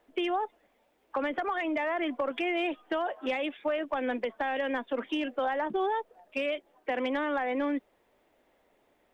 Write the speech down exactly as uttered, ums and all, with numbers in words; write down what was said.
Comenzamos a indagar el porqué de esto y ahí fue cuando empezaron a surgir todas las dudas que terminó en la denuncia